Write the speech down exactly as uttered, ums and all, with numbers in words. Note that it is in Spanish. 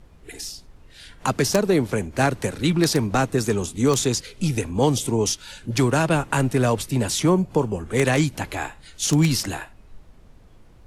A pesar de enfrentar terribles embates de los dioses y de monstruos, lloraba ante la obstinación por volver a Ítaca, su isla.